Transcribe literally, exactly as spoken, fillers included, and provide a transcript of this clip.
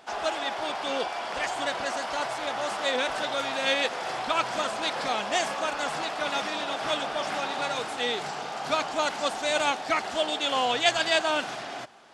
Prvi put u dresu reprezentacije Bosne i Hercegovine. Kakva slika, nestvarna slika na Bilinom polju, poštovani gledalci. Kakva atmosfera, kakvo ludilo. jedan jedan.